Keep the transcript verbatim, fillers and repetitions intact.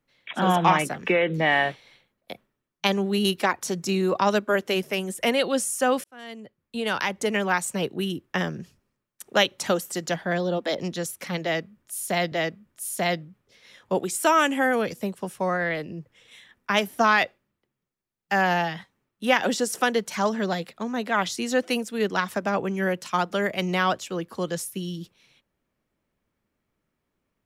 So it was oh my awesome. goodness. And we got to do all the birthday things. And it was so fun. You know, at dinner last night, we um, like toasted to her a little bit and just kind of said, uh, said what we saw in her, what we're thankful for. And I thought, uh, yeah, it was just fun to tell her like, oh my gosh, these are things we would laugh about when you're a toddler. And now it's really cool to see